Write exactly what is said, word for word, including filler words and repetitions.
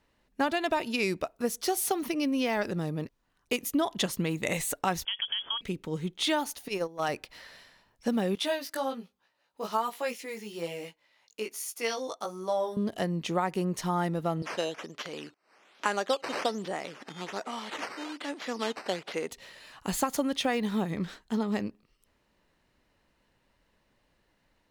Now, I don't know about you, but there's just something in the air at the moment. It's not just me, this. I've spoken to people who just feel like the mojo's gone. We're halfway through the year. It's still a long and dragging time of uncertainty. And I got to Sunday and I was like, oh, I just really don't feel motivated. I sat on the train home and I went,